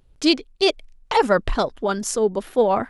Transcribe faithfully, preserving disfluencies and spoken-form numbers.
Did it ever pelt one so before?